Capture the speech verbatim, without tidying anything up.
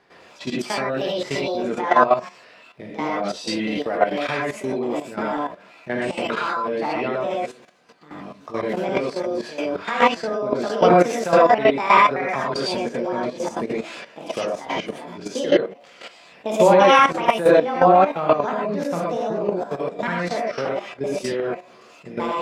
去餐厅吃早，要吃关于开书啊，但是好在要啊，可能那书是开书，所以 celebrate that or accomplishments and learn something extra special from this year. And so I asked, I said, what, uh, what was some cool, uh, nice trip this year in the